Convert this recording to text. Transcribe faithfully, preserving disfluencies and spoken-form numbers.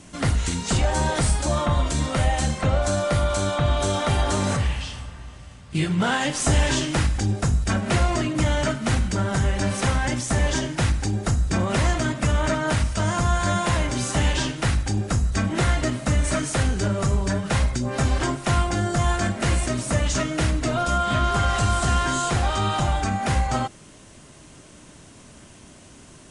Just won't let go. You're my obsession. I'm going out of my mind. It's my obsession. What am I gonna find? Obsession. My defenses are low. How far will I let this obsession go?